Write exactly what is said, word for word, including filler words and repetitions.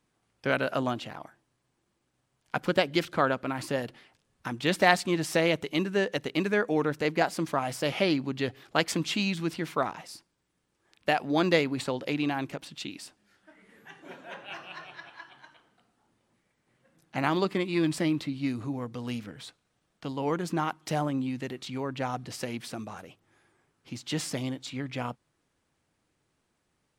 They're at a, a lunch hour. I put that gift card up and I said, I'm just asking you to say at the end of the at the end of their order, if they've got some fries, say, hey, would you like some cheese with your fries? That one day we sold eighty-nine cups of cheese. And I'm looking at you and saying to you who are believers, the Lord is not telling you that it's your job to save somebody. He's just saying it's your job.